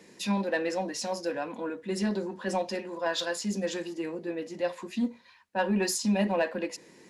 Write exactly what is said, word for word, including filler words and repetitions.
De la Maison des Sciences de l'Homme ont le plaisir de vous présenter l'ouvrage Racisme et jeux vidéo de Mehdi Derfoufi, paru le six mai dans la collection